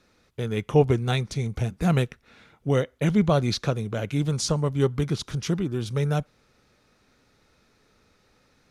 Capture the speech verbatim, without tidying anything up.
in a COVID nineteen pandemic where everybody's cutting back. Even some of your biggest contributors may not